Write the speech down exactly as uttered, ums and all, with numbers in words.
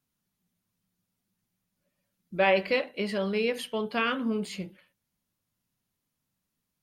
Bijke is in leaf, spontaan hûntsje.